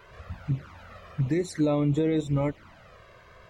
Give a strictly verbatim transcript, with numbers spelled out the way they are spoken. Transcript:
This lounger is not